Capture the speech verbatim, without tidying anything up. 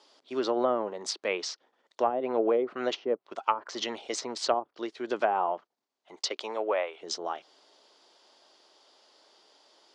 He was alone in space, gliding away from the ship with oxygen hissing softly through the valve and ticking away his life.